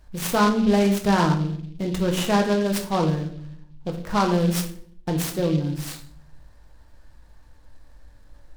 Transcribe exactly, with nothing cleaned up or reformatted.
The sun blazed down into a shadowless hollow of colours and stillness.